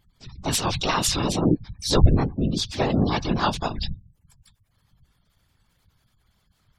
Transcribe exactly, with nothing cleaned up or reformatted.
das auf Glasfasern, sogenannten Lichtquellenleitern, aufbaut.